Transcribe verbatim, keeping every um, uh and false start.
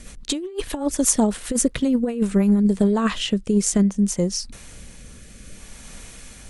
Julie felt herself physically wavering under the lash of these sentences.